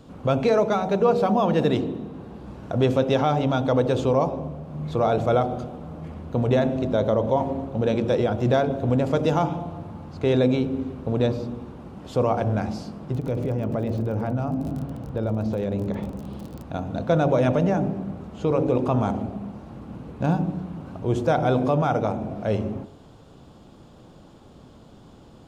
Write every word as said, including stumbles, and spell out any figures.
Bangkit rakaat kedua sama macam tadi. Habis Fatihah imam akan baca surah surah Al-Falaq. Kemudian kita akan rukuk, kemudian kita i'tidal, kemudian Fatihah sekali lagi, kemudian surah An-Nas. Itu kafiah yang paling sederhana dalam masa yang ringkas. Ha, nakkan nak buat yang panjang? Suratul Qamar. Ha? Ustaz Al-Qamar kah? Ai.